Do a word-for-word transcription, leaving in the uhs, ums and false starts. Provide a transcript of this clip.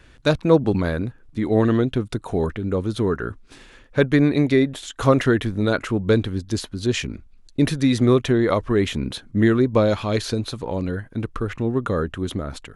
That nobleman, the ornament of the court and of his order, had been engaged, contrary to the natural bent of his disposition, into these military operations merely by a high sense of honour and a personal regard to his master.